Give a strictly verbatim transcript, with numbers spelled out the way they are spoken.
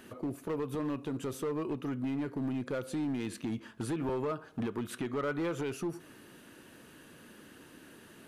Wprowadzono tymczasowe utrudnienia komunikacji miejskiej z Lwowa dla Polskiego Radia Rzeszów.